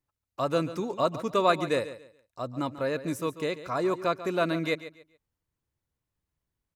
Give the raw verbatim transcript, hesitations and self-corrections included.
ಅದಂತೂ ಅದ್ಭುತವಾಗಿದೆ! ಅದ್ನ ಪ್ರಯತ್ನಿಸೋಕೆ ಕಾಯೋಕ್ಕಾಗ್ತಿಲ್ಲ ನಂಗೆ.